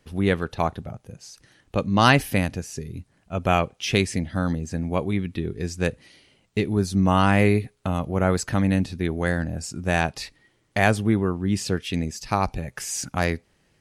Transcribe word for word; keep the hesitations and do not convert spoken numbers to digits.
if we ever talked about this, but my fantasy about chasing Hermes and what we would do is that it was my, uh, what I was coming into the awareness that as we were researching these topics, I